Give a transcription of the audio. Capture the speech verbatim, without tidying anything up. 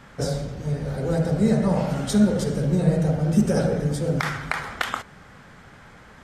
Eh, algunas de estas medidas no, anunciando que se terminan estas malditas retenciones.